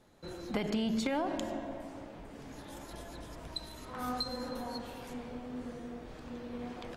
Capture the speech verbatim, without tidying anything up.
The teacher